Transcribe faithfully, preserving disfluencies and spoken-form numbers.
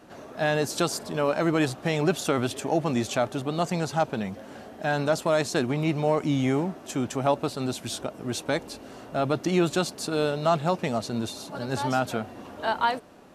And it's just, you know, everybody's paying lip service to open these chapters, but nothing is happening. And that's what I said. We need more E U to, to help us in this res respect. Uh, but the E U is just uh, not helping us in this, in this matter. Uh,